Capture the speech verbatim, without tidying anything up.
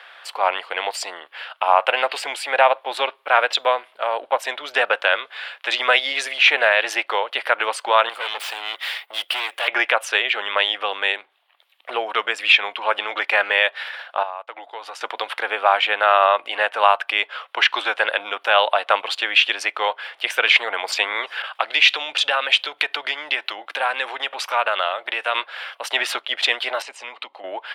sklárních onemocnění. A tady na to si musíme dávat pozor právě třeba u pacientů s diabetem, kteří mají zvýšené riziko těch kardiovaskulárních onemocnění díky té glikaci, že oni mají velmi dlouhodobě zvýšenou tu hladinu glykémie a ta glukóza se potom v krvi váže na jiné ty látky, poškozuje ten endotel a je tam prostě vyšší riziko těch srdečních onemocnění. A když tomu přidáme ještě tu ketogenní dietu, která je nevhodně poskládaná, kdy je tam vlastně vysoký příjem těch nasycených tuků,